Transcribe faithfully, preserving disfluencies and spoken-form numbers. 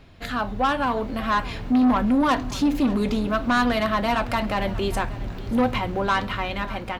ค่ะเพราะว่าเรานะคะมีหมอนวดที่ฝีมือดีมากๆเลยนะคะได้รับการการันตีจากนวดแผนโบราณไทยนะแผนการ